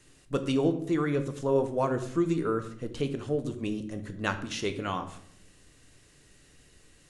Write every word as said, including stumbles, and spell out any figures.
But the old theory of the flow of water through the earth had taken hold of me and could not be shaken off.